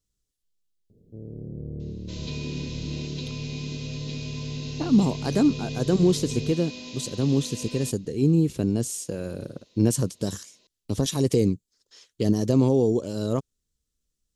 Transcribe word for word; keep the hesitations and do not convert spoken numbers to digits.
لا، ما هو ادام ادام وصلت لكده، بص ادام وصلت لكده صدقيني، فالناس آه، الناس هتتدخل، ما فيهاش حل تاني. يعني ادام هو آه،